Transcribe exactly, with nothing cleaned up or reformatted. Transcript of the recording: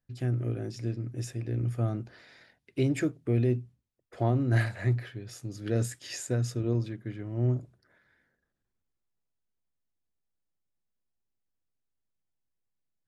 Iken öğrencilerin eseylerini falan en çok böyle puan nereden kırıyorsunuz? Biraz kişisel soru olacak hocam ama